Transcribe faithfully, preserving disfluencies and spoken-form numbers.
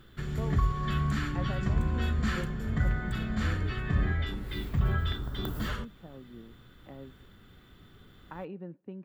I even think